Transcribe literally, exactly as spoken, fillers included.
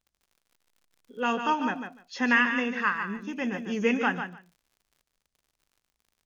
เราต้องแบบชนะในฐานที่เป็นแบบอีเวนต์ก่อน